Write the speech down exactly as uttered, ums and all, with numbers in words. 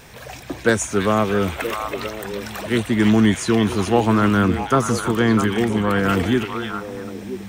Beste Ware, richtige Munition fürs Wochenende. Das ist Forensik Rosenweiher. Hier